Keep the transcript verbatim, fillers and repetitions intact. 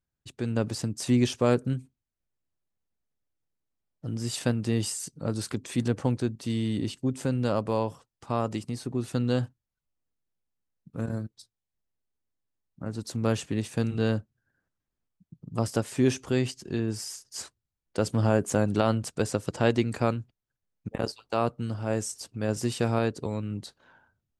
Ich bin da ein bisschen zwiegespalten. An sich fände ich, also es gibt viele Punkte, die ich gut finde, aber auch paar, die ich nicht so gut finde. Äh, also zum Beispiel, ich finde, was dafür spricht, ist, dass man halt sein Land besser verteidigen kann. Mehr Soldaten heißt mehr Sicherheit und